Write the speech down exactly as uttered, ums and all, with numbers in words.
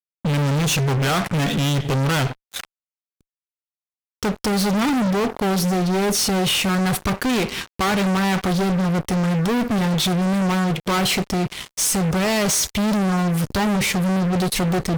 неминуче побрякне і помре. Тобто, з одного боку, здається, що навпаки, пари має поєднувати майбутнє, адже вони мають бачити себе спільно в тому, що вони будуть робити